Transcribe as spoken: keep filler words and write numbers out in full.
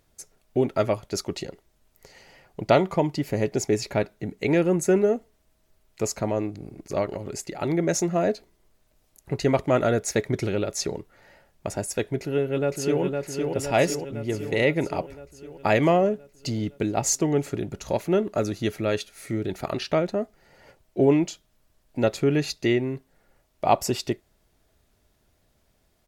und einfach diskutieren. Und dann kommt die Verhältnismäßigkeit im engeren Sinne. Das kann man sagen, auch ist die Angemessenheit. Und hier macht man eine Zweckmittelrelation. Was heißt Zweckmittelrelation? Das heißt, wir wägen ab einmal die Belastungen für den Betroffenen, also hier vielleicht für den Veranstalter, und natürlich den beabsichtigten